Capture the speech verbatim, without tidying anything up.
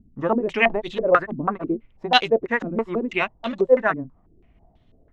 ਜਦੋਂ ਮੈਂ ਰੈਸਟੋਰੈਂਟ ਦੇ ਪਿਛਲੇ ਦਰਵਾਜ਼ੇ ਤੋਂ ਬਾਹਰ ਨਿਕਲ ਕੇ ਸਿੱਧਾ ਇਸ ਦੇ ਪਿੱਛੇ ਚੱਲਦੇ ਸੀਵਰ ਵਿੱਚ ਗਿਆ ਤਾਂ ਮੈਂ ਗੁੱਸੇ ਵਿੱਚ ਆ ਗਿਆ।